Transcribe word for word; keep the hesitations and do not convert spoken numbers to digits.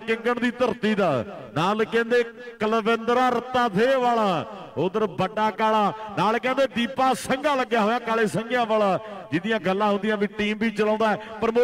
किंगण दी धरती दा नाल कहंदे कुलविंदरा रत्ता थे वाला उधर बड़ा काला नाल कहंदे दीपा संघा लग्या होया काले संघिया वाला जिहदियां गल्लां हुंदियां भी टीम भी चलाउंदा है।